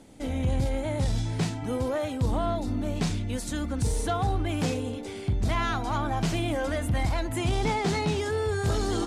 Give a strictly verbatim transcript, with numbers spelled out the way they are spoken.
Yeah, the way you hold me used to console me. Now all I feel is the emptiness in you.